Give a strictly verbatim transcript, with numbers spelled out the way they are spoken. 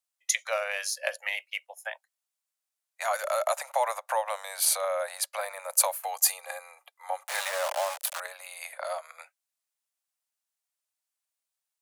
to go as, as many people think. Yeah, I, I think part of the problem is uh, he's playing in the top fourteen, and Montpellier aren't really um,